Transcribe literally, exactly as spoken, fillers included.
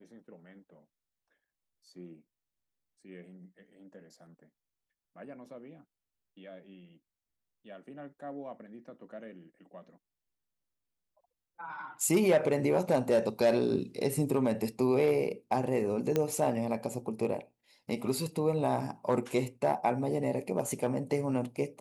ese instrumento. Sí, sí, es, in, es interesante. Vaya, no sabía. Y, y, y al fin y al cabo aprendiste a tocar el, el cuatro. Sí, aprendí bastante a tocar el- ese instrumento. Estuve alrededor de dos años en la Casa Cultural. E incluso estuve en la orquesta Alma Llanera, que básicamente es una orquesta